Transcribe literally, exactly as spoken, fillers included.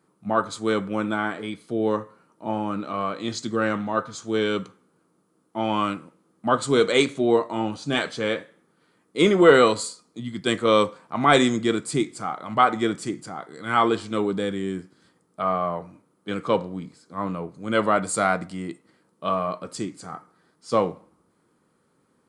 Marcus Webb one nine eight four on uh, Instagram, Marcus Webb on Marcus Webb eighty-four on Snapchat. Anywhere else you could think of, I might even get a TikTok. I'm about to get a TikTok, and I'll let you know what that is uh, in a couple weeks. I don't know, whenever I decide to get uh, a TikTok. So